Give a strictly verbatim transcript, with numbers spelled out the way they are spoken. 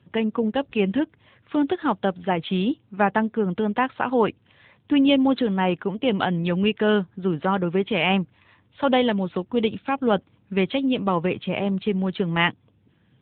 kênh cung cấp kiến thức, phương thức học tập giải trí và tăng cường tương tác xã hội. Tuy nhiên, môi trường này cũng tiềm ẩn nhiều nguy cơ, rủi ro đối với trẻ em. Sau đây là một số quy định pháp luật về trách nhiệm bảo vệ trẻ em trên môi trường mạng.